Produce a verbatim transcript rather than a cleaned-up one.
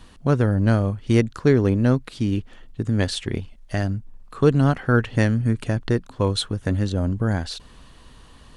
Whether or no, he had clearly no key to the mystery, and could not hurt him who kept it close within his own breast.